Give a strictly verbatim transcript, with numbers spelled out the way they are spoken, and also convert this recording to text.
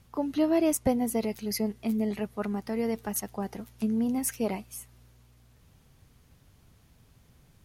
Cumplió varias penas de reclusión en el reformatorio de Passa Quatro, en Minas Gerais.